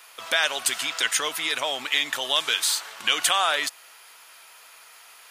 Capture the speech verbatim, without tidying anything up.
battle to keep their trophy at home in Columbus. No ties.